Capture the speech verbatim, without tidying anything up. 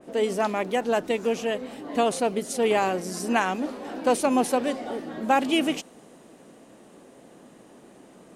To jest zamagia, dlatego że te osoby, co ja znam, to są osoby bardziej wykształcone.